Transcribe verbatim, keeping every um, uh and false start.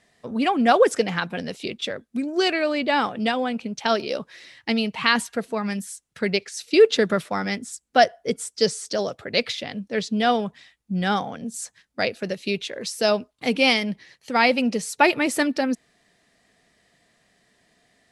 We don't know what's going to happen in the future. We literally don't. No one can tell you. I mean, past performance predicts future performance, but it's just still a prediction. There's no knowns, right, for the future. So again, thriving despite my symptoms.